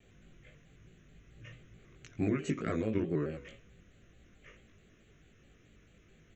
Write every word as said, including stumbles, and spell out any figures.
Мультик «Оно другое».